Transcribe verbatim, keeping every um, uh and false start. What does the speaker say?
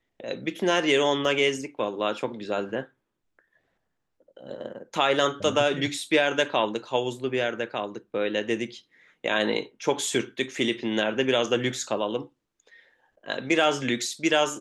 E, bütün her yeri onunla gezdik vallahi, çok güzeldi. E, Tayland'da da lüks bir yerde kaldık, havuzlu bir yerde kaldık böyle. Dedik yani çok sürttük Filipinler'de, biraz da lüks kalalım. E, biraz lüks, biraz